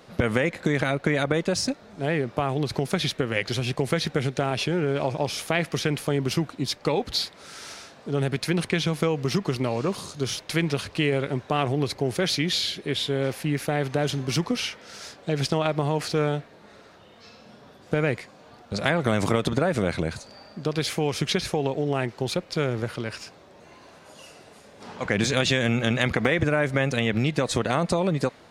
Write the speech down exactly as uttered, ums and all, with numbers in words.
Per week kun je, kun je A B testen? Nee, een paar honderd conversies per week. Dus als je conversiepercentage, als, als vijf procent van je bezoek iets koopt, dan heb je twintig keer zoveel bezoekers nodig. Dus twintig keer een paar honderd conversies is uh, vierduizend, vijfduizend bezoekers. Even snel uit mijn hoofd uh, per week. Dat is eigenlijk alleen voor grote bedrijven weggelegd. Dat is voor succesvolle online concepten uh, weggelegd. Oké, okay, dus als je een, een M K B-bedrijf bent en je hebt niet dat soort aantallen, niet dat